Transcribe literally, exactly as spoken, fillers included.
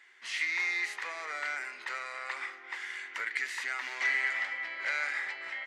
Ci spaventa perché siamo io e